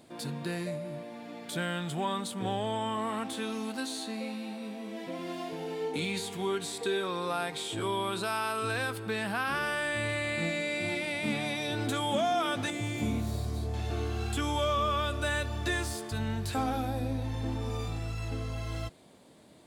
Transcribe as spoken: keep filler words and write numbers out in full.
Today turns once more to the sea, eastward still like shores I left behind. Toward the east, toward that distant tide,